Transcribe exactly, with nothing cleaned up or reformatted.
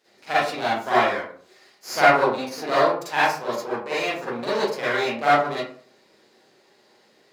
catching on fire. Several weeks ago, Teslas were banned from military and government